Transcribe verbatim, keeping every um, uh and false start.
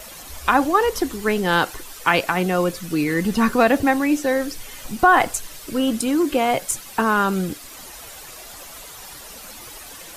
I wanted to bring up, I, I know it's weird to talk about if memory serves, but we do get, um,